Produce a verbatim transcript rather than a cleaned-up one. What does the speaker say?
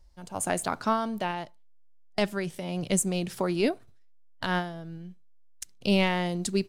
on tall size dot com that everything is made for you. Um, and we